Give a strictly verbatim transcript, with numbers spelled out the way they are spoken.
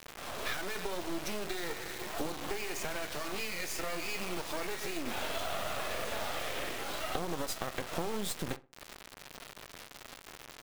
همه با وجود قطبه سرطانی اسرائیل مخالفیم. All of us are opposed to the